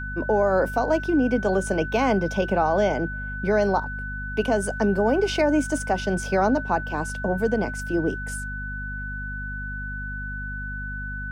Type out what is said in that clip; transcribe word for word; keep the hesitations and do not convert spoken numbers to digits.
or felt like you needed to listen again to take it all in, you're in luck, because I'm going to share these discussions here on the podcast over the next few weeks.